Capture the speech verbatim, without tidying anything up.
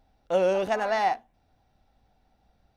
เออแค่นั้นแหละ